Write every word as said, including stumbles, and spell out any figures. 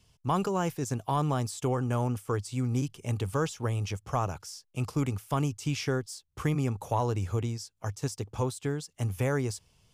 Mongolife is an online store known for its unique and diverse range of products, including funny t-shirts, premium quality hoodies, artistic posters, and various